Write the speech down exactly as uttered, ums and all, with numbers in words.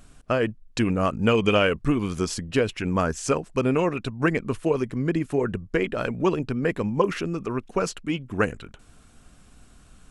I do not know that I approve of the suggestion myself, but in order to bring it before the committee for debate, I am willing to make a motion that the request be granted.